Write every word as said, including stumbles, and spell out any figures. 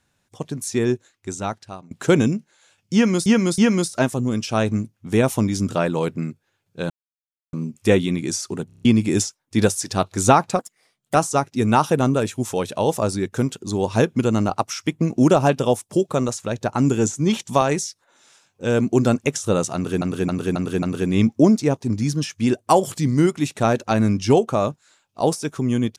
potenziell gesagt haben können. Ihr müsst, ihr müsst, ihr müsst einfach nur entscheiden, wer von diesen drei Leuten äh, derjenige ist oder diejenige ist, die das Zitat gesagt hat. Das sagt ihr nacheinander, ich rufe euch auf, also ihr könnt so halb miteinander abspicken oder halt darauf pokern, dass vielleicht der andere es nicht weiß ähm, und dann extra das andere, andere, andere, andere, andere nehmen. Und ihr habt in diesem Spiel auch die Möglichkeit, einen Joker aus der Community